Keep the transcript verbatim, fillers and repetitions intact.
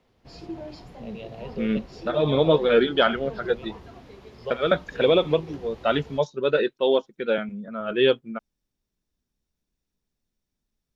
يعني انا عايز اقول لك امم لا، في. هم من هم صغيرين بيعلموهم الحاجات دي. خلي بالظبط. بالك خلي بالك برضو التعليم في مصر بدأ يتطور في كده، يعني انا ليا ابن